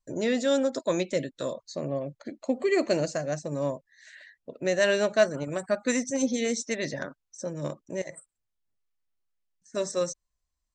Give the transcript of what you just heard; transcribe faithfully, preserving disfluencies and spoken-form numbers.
入場のとこ見てると、その、く国力の差が、その、メダルの数に、まあ、確実に比例してるじゃん。そのね、そうそう